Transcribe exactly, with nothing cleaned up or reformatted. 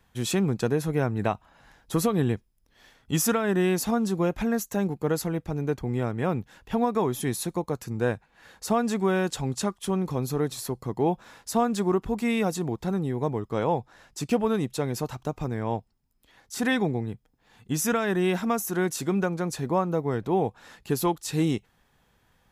주신 문자들 소개합니다. 조성일님, 이스라엘이 서한지구에 팔레스타인 국가를 설립하는 데 동의하면 평화가 올 수 있을 것 같은데 서한지구에 정착촌 건설을 지속하고 서한지구를 포기하지 못하는 이유가 뭘까요? 지켜보는 입장에서 답답하네요. 칠일공공님, 이스라엘이 하마스를 지금 당장 제거한다고 해도 계속 제이